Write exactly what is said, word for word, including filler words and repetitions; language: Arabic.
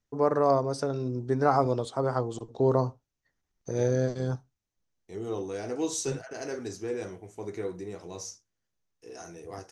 بره مثلا بنلعب انا واصحابي حجز الكوره. آه. جميل والله. يعني بص، انا انا أنا بالنسبه لي لما اكون فاضي كده والدنيا خلاص، يعني واحد